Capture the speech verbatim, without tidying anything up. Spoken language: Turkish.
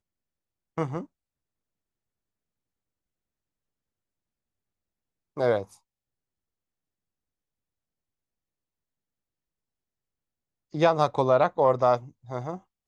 Hı hı. Evet. Yan hak olarak orada. Hı hı.